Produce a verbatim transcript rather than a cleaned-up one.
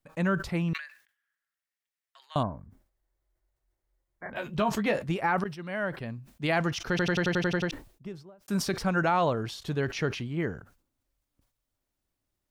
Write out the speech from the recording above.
entertainment alone. Don't forget, the average American, the average Christian gives less than six hundred dollars to their church a year.